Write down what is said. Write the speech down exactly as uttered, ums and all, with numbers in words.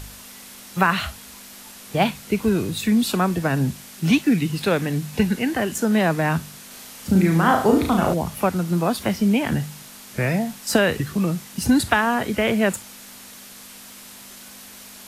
var, ja, det kunne jo synes, som om det var en ligegyldig historie, men den endte altid med at være, som vi var meget undrende over, for den var også fascinerende. Ja, ja. Så det kunne noget. Jeg synes bare i dag her,